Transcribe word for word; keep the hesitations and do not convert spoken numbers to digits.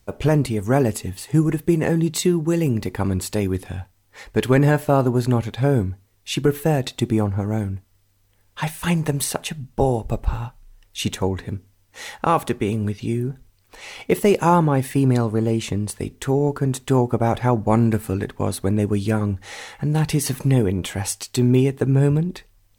but plenty of relatives who would have been only too willing to come and stay with her. But when her father was not at home, she preferred to be on her own. "I find them such a bore, Papa," she told him, "after being with you. If they are my female relations, they talk and talk about how wonderful it was when they were young, and that is of no interest to me at the moment.